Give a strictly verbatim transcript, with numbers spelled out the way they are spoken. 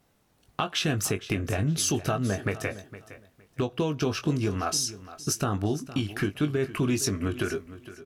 Akşemseddin'den Sultan Mehmet'e. Doktor Coşkun Yılmaz, İstanbul İl Kültür ve Turizm Müdürü.